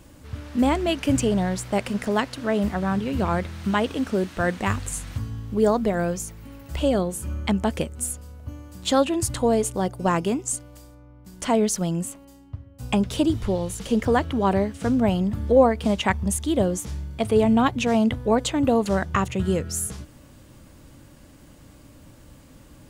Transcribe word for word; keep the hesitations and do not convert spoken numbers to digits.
Man-made containers that can collect rain around your yard might include bird baths, wheelbarrows, pails, and buckets. Children's toys like wagons, tire swings, and kiddie pools can collect water from rain or can attract mosquitoes if they are not drained or turned over after use.